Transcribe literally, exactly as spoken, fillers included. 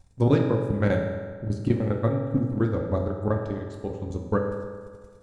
The labor of the men was given an uncouth rhythm by their grunting expulsions of breath.